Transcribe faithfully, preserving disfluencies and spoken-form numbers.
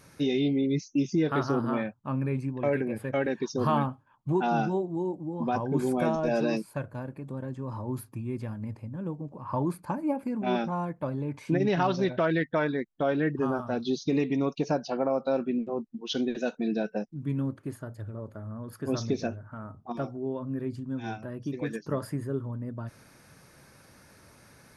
यही मीम इस इसी हाँ हाँ एपिसोड में है। हाँ, अंग्रेजी बोल के थर्ड में, कैसे। थर्ड एपिसोड में। हाँ, वो हाँ, वो वो वो बात को हाउस का घुमाया जा रहा जो है। सरकार के द्वारा जो हाउस दिए जाने थे ना लोगों को, हाउस था या फिर वो हाँ, था टॉयलेट नहीं नहीं, शीट हाउस नहीं, वगैरह। टॉयलेट टॉयलेट टॉयलेट देना था, हाँ, जिसके लिए विनोद के साथ झगड़ा होता है और विनोद भूषण के साथ मिल जाता है। विनोद के साथ झगड़ा होता है, हाँ उसके साथ उसके मिल साथ। जाता है, हाँ हाँ तब वो अंग्रेजी में हाँ, बोलता है कि इसी कुछ वजह से। प्रोसीजर होने बाकी।